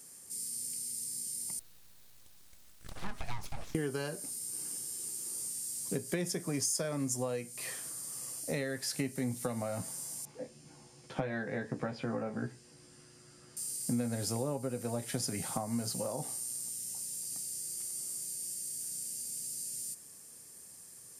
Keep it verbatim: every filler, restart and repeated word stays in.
Hear that? It basically sounds like air escaping from a tire air compressor or whatever. And then there's a little bit of electricity hum as well.